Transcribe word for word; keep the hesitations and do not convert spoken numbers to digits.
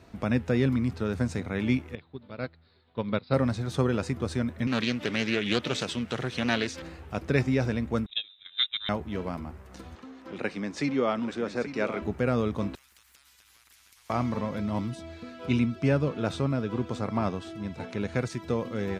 Panetta y el ministro de Defensa israelí Ehud Barak conversaron ayer sobre la situación en Oriente Medio y otros asuntos regionales a tres días del encuentro de Netanyahu y Obama. El régimen sirio anunció ayer que ha recuperado el control de Amro en Homs y limpiado la zona de grupos armados, mientras que el ejército eh,